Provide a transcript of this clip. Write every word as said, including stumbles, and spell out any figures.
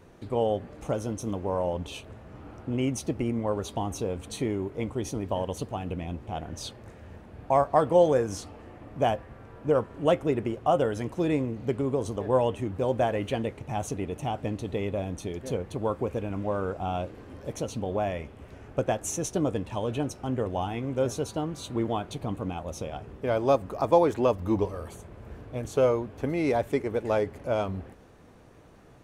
Physical presence in the world needs to be more responsive to increasingly volatile supply and demand patterns. Our, our goal is that there are likely to be others, including the Googles of the world, who build that agentic capacity to tap into data and to, to, to work with it in a more uh, accessible way. But that system of intelligence underlying those systems, we want to come from Atlas A I. Yeah, I love, I've always loved Google Earth. And so to me, I think of it like, um,